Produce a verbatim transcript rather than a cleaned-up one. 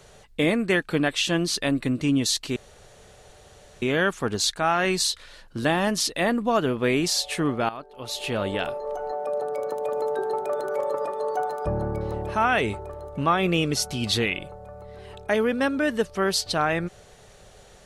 and their connections and continuous care for the skies, lands, and waterways throughout Australia. Hi, my name is T J. I remember the first time